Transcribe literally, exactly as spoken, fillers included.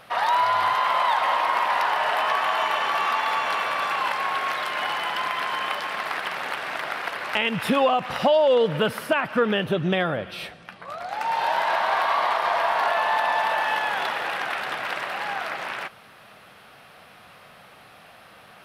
And to uphold the sacrament of marriage.